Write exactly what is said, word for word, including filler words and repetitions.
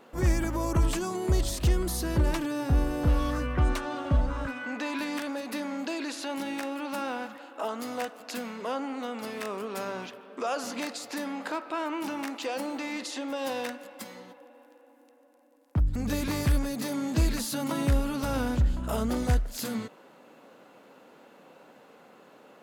Bir borcum hiç kimselere, delirmedim deli sanıyorlar, anlattım anlamıyorlar. Vazgeçtim kapandım kendi içime. Delirmedim deli sanıyorlar, anlattım.